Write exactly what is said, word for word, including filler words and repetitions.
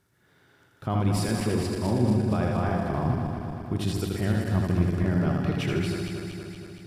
Comedy Central is owned by Viacom, which is the parent company of Paramount Pictures.